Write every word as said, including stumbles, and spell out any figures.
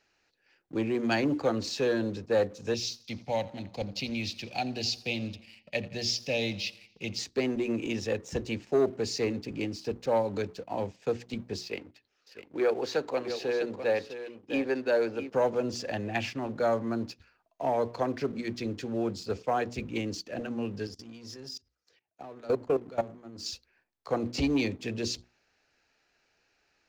We remain concerned that this department continues to underspend. At this stage, its spending is at thirty-four percent against a target of fifty percent. We are also concerned that even though the province and national government are contributing towards the fight against animal diseases, our local governments continue to display